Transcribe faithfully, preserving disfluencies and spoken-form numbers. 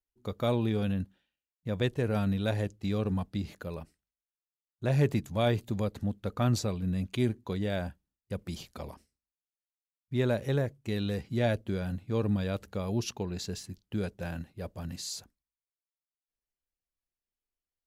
Jukka Kallioinen ja veteraani lähetti Jorma Pihkala. Lähetit vaihtuvat, mutta kansallinen kirkko jää ja Pihkala. Vielä eläkkeelle jäätyään Jorma jatkaa uskollisesti työtään Japanissa.